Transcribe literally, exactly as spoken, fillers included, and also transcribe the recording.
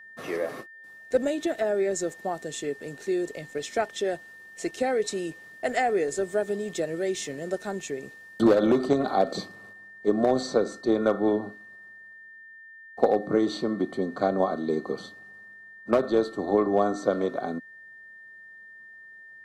Nigeria. The major areas of partnership include infrastructure, security, and areas of revenue generation in the country. We are looking at a more sustainable cooperation between Kano and Lagos, not just to hold one summit and